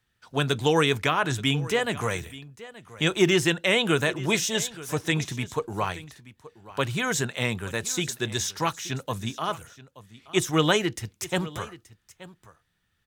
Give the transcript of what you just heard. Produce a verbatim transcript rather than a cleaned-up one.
when the glory of God is being denigrated. You know, it is an anger that wishes for things to be put right. But here's an anger that seeks the destruction of the other. It's related to temper.